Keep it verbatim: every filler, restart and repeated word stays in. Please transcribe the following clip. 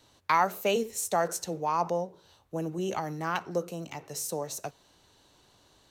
Our faith starts to wobble when we are not looking at the source of